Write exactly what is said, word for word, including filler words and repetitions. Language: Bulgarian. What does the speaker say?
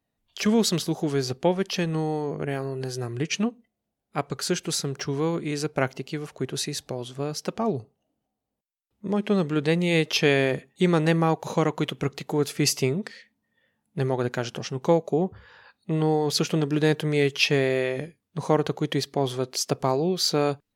Чувал съм слухове за повече, но реално не знам лично, а пък също съм чувал и за практики, в които се използва стъпало. Моето наблюдение е, че има немалко хора, които практикуват фистинг, не мога да кажа точно колко, но също наблюдението ми е, че хората, които използват стъпало, са